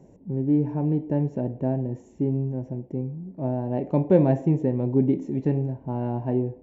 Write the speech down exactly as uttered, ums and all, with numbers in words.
maybe how many times I've done a sin or something or like compare my sins and my good deeds which one uh higher